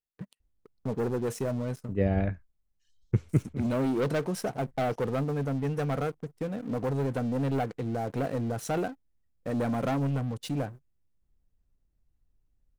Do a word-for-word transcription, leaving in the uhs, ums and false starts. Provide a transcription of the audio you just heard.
Me acuerdo que hacíamos eso. Ya. No, y otra cosa, acordándome también de amarrar cuestiones, me acuerdo que también en la, en la, en la sala eh, le amarrábamos las mochilas.